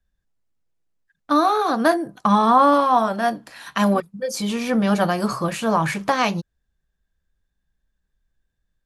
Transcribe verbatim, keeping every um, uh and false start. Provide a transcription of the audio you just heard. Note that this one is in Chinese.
哦，那哦，那哎，我觉得其实是没有找到一个合适的老师带你。